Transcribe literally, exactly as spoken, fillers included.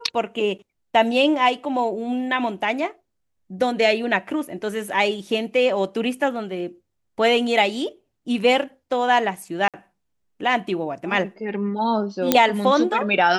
porque también hay como una montaña donde hay una cruz. Entonces hay gente o turistas donde pueden ir allí y ver toda la ciudad, la antigua Ay, Guatemala. qué Y hermoso, al como un fondo, super mirador.